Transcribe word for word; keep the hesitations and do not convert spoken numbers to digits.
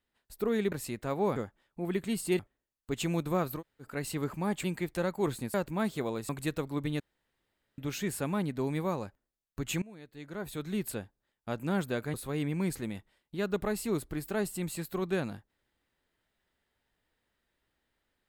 строили версии того, увлеклись серией, почему два взрослых красивых мачо маленькой второкурсницы отмахивалась, но где-то в глубине души сама недоумевала, почему эта игра все длится. Однажды, окончив своими мыслями, я допросил с пристрастием сестру Дэна.